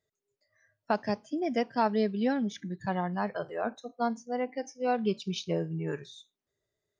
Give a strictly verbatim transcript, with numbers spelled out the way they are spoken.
Fakat yine de kavrayabiliyormuş gibi kararlar alıyor, toplantılara katılıyor, geçmişle övünüyoruz.